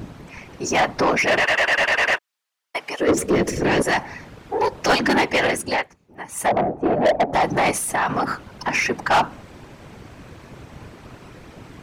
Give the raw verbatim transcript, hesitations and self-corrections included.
Я тоже. На первый взгляд фраза, ну только на первый взгляд. На самом деле это одна из самых ошибок